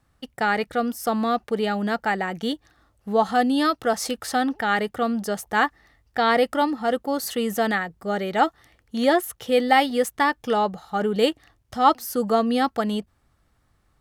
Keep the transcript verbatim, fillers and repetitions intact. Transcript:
कार्यक्रमसम्म पुऱ्याउनका लागि वहनीय प्रशिक्षण कार्यक्रम जस्ता कार्यक्रमहरूको सृजना गरेर यस खेललाई यस्ता क्लबहरूले थप सुगम्य पनि